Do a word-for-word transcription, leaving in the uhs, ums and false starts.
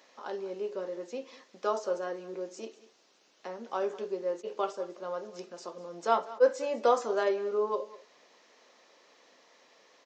अलिअलि गरेर चाहिँ दस हजार युरो चाहिँ एन्ड अल टुगेदर चाहिँ एक वर्षभित्रमा चाहिँ जित्न सक्नुहुन्छ। यो चाहिँ दस हजार युरो